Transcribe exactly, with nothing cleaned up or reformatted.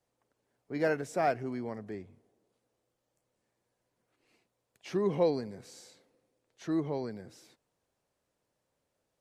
We got to decide who we want to be. True holiness. True holiness.